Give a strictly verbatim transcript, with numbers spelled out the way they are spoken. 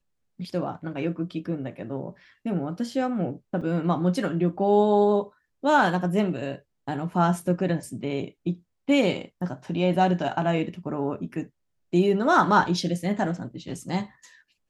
人はなんかよく聞くんだけど、でも私はもう多分、まあもちろん旅行はなんか全部あのファーストクラスで行って、なんかとりあえずあるとあらゆるところを行くっていうのはまあ一緒ですね。太郎さんと一緒ですね。